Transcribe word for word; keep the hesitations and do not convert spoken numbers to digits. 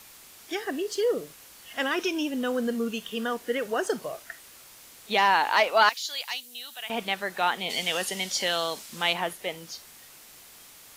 Yeah, me too. And I didn't even know when the movie came out that it was a book. Yeah, I well, actually, I knew, but I had never gotten it, and it wasn't until my husband